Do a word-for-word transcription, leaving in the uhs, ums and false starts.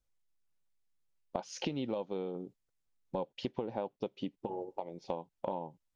막 스키니 러브 뭐 people help the people 하면서 어